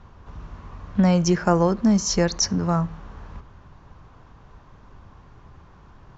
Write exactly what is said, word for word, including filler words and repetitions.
найди холодное сердце два